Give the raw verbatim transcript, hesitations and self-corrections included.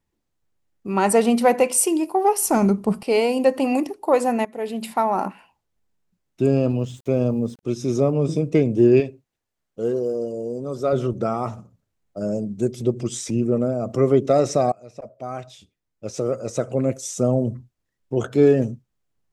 Mas a gente vai ter que seguir conversando, porque ainda tem muita coisa, né, para a gente falar. Temos, temos, precisamos entender, eh, e nos ajudar, eh, dentro do possível, né? Aproveitar essa, essa parte, essa, essa conexão, porque